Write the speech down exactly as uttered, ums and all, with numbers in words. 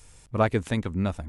But I could think of nothing.